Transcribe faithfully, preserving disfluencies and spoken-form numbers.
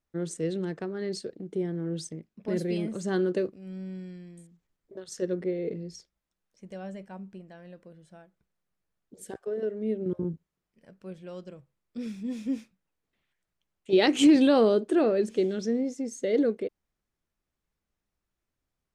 No sé, es una cama en el suelo. Tía, no lo sé. Me Pues rindo. O piensa, sea, no te... No sé lo que es. si te vas de camping también lo puedes usar. Saco de dormir, no. Pues lo otro. Tía, ¿qué es lo otro? Es que no sé ni si sé lo que